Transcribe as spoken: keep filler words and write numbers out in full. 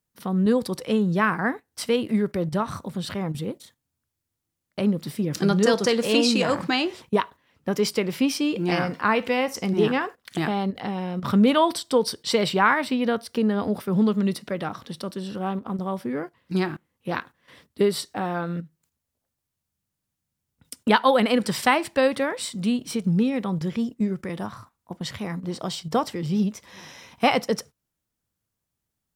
van nul tot één jaar twee uur per dag op een scherm zit. één op de vier. En dat telt televisie ook mee? Ja, dat is televisie ja. en iPad en dingen. Ja. Ja. En um, gemiddeld tot zes jaar zie je dat kinderen ongeveer honderd minuten per dag. Dus dat is ruim anderhalf uur. Ja. Ja, dus... Um, ja, oh, en één op de vijf peuters, die zit meer dan drie uur per dag op een scherm. Dus als je dat weer ziet... Hè, het, het